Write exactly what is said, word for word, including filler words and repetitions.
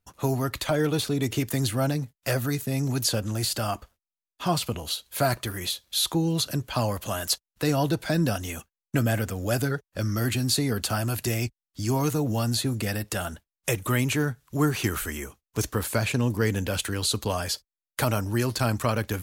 who work tirelessly to keep things running, everything would suddenly stop. Hospitals, factories, schools, and power plants, they all depend on you. No matter the weather, emergency, or time of day, you're the ones who get it done. At Grainger, we're here for you with professional-grade industrial supplies. Count on real-time product availability